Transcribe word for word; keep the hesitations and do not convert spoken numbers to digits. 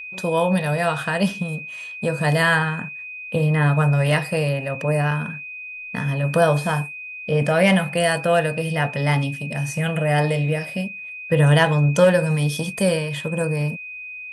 To Go me la voy a bajar y, y ojalá, eh, nada, cuando viaje lo pueda, nada, lo pueda usar. Eh, todavía nos queda todo lo que es la planificación real del viaje, pero ahora con todo lo que me dijiste, yo creo que